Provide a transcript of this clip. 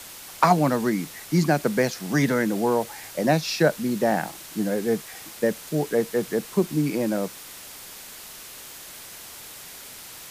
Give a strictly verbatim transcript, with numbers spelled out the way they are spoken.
I want to read. He's not the best reader in the world, and that shut me down. You know, that that, for, that, that, that put me in a